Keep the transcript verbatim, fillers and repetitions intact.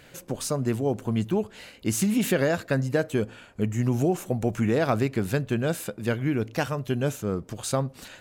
pour cent des voix au premier tour, et Sylvie Ferrer, candidate du nouveau Front populaire, avec vingt-neuf virgule quarante-neuf pour cent